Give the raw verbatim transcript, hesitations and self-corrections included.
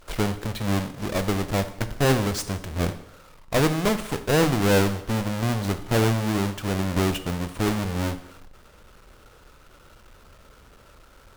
Thrym continued the other without at all listening to her. I would not for all the world be the means of hurrying you into an engagement before you knew